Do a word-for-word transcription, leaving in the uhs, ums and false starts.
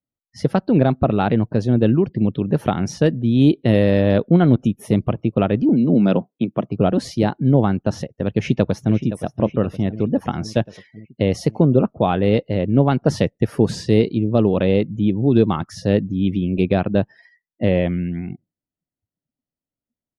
Si è fatto un gran parlare in occasione dell'ultimo Tour de France di eh, una notizia in particolare, di un numero in particolare, ossia novantasette, perché è uscita questa notizia uscita questa proprio alla fine del Tour de France, eh, secondo la quale eh, novantasette fosse il valore di V due Max di Vingegaard. Ehm,